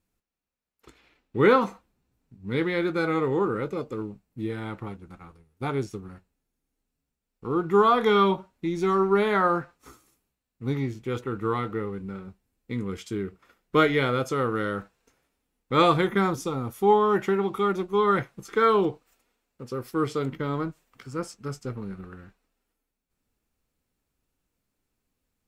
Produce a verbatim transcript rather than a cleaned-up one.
Well, maybe I did that out of order. I thought the... Yeah, I probably did that out of order. That is the rare. Ur-Drago. He's our rare. I think he's just Ur-Drago in uh, English, too. But, yeah, that's our rare. Well, here comes uh, four tradable cards of glory. Let's go. That's our first uncommon. Because that's, that's definitely the rare.